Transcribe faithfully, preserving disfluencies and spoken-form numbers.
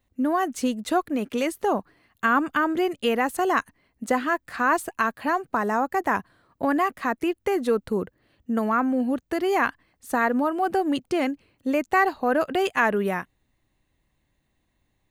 ᱱᱚᱶᱟ ᱡᱷᱤᱠᱡᱷᱚᱠ ᱱᱮᱠᱞᱮᱥ ᱫᱚ ᱟᱢ ᱟᱢᱨᱮᱱ ᱮᱨᱟ ᱥᱟᱞᱟᱜ ᱡᱟᱦᱟᱸ ᱠᱷᱟᱥ ᱟᱠᱷᱲᱟᱢ ᱯᱟᱞᱟᱣ ᱟᱠᱟᱫᱟ ᱚᱱᱟ ᱠᱷᱟᱹᱛᱤᱨ ᱛᱮ ᱡᱚᱛᱷᱩᱨ ᱾ ᱱᱚᱶᱟ ᱢᱩᱦᱩᱨᱛᱚ ᱨᱮᱭᱟᱜ ᱥᱟᱨᱢᱚᱨᱢᱚ ᱫᱚ ᱢᱤᱫᱴᱟᱝ ᱞᱮᱛᱟᱲ ᱦᱚᱨᱚᱜ ᱨᱮᱭ ᱟᱹᱨᱩᱭᱟ ᱾